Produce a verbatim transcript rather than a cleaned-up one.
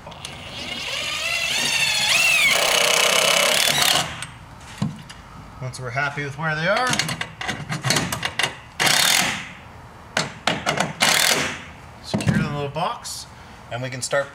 Once we're happy with where they are, secure the little box, and we can start